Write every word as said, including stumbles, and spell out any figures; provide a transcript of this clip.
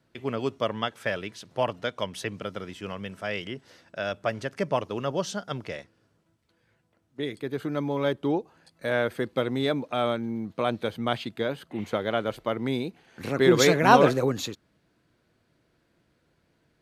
Conegut per Mag Fèlix, porta, com sempre tradicionalment fa ell, penjat què porta? Una bossa amb què? Bé, aquest és un amuleto fet per mi en plantes màgiques, consagrades per mi. Reconsagrades deuen ser.